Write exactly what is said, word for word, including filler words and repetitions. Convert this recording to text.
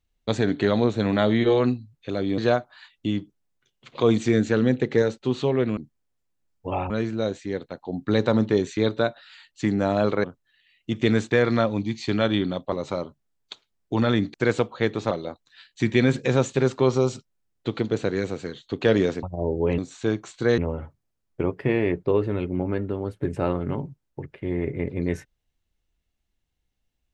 No sé, que íbamos en un avión, el avión ya, y coincidencialmente quedas tú solo en un- Wow. una isla desierta, completamente desierta, sin nada alrededor. Y tienes terna, un diccionario y una palazar, una lin- tres objetos a la. Si tienes esas tres cosas, ¿tú qué empezarías a hacer? ¿Tú qué harías? Wow, bueno. Un sextre, Creo que todos en algún momento hemos pensado, ¿no? Porque en en ese